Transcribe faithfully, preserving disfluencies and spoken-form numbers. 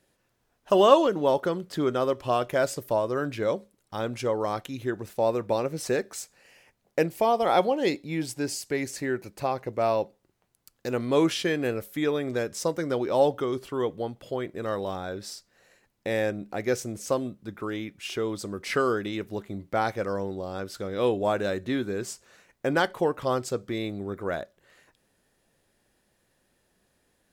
Hello and welcome to another podcast of Father and Joe. I'm Joe Rocky here with Father Boniface Hicks. And Father, I want to use this space here to talk about an emotion and a feeling that's something that we all go through at one point in our lives. And I guess in some degree shows a maturity of looking back at our own lives going, oh, why did I do this? And that core concept being regret.